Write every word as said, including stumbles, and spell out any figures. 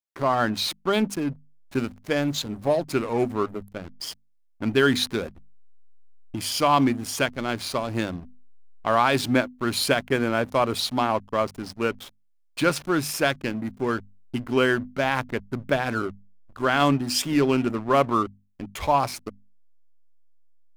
car and sprinted to the fence and vaulted over the fence. And there he stood. He saw me the second I saw him. Our eyes met for a second, and I thought a smile crossed his lips just for a second before he glared back at the batter, ground his heel into the rubber, and tossed the